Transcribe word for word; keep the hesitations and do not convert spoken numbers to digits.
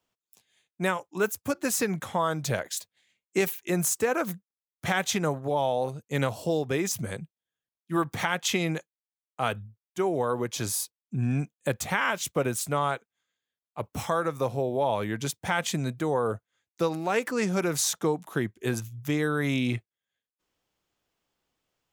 Now, let's put this in context. If instead of patching a wall in a whole basement, you were patching a door, which is n- attached, but it's not a part of the whole wall, you're just patching the door, the likelihood of scope creep is very